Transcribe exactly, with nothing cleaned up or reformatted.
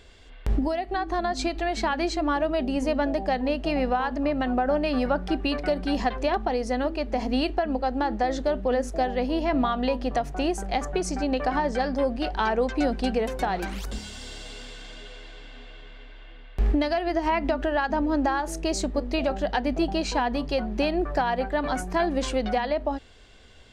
गोरखनाथ थाना क्षेत्र में शादी समारोह में डीजे बंद करने के विवाद में मनबड़ों ने युवक की पीटकर की हत्या। परिजनों के तहरीर पर मुकदमा दर्ज कर पुलिस कर रही है मामले की तफ्तीश। एसपी सिटी ने कहा जल्द होगी आरोपियों की गिरफ्तारी। नगर विधायक डॉक्टर राधा मोहन दास के सुपुत्री डॉक्टर अदिति की शादी के दिन कार्यक्रम स्थल विश्वविद्यालय पहुंचे।